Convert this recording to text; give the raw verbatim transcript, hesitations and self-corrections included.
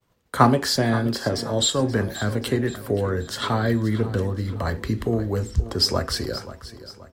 Comic Sans has also been advocated for its high readability by people with dyslexia.